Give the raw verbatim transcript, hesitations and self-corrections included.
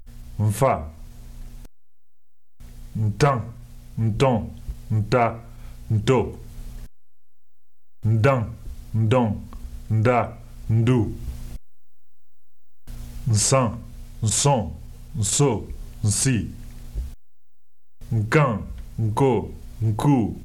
mfa, ntan, nton, nta, nto, ndan, ndon, nda, ndu, nsan, nson, nso, nsi, nkan, nko, nku,